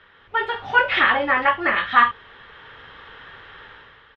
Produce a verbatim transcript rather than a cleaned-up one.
มันจะค้นหาอะไรนานนักหนาคะ